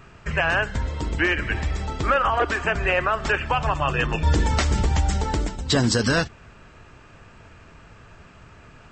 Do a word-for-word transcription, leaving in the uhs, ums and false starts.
Sən vermir. Mən ala bilsəm neyəm, döş bağlamalıyım. Gəncədə